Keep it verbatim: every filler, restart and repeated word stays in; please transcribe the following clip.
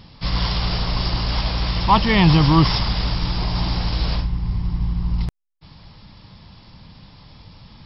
Watch your hands there, Bruce.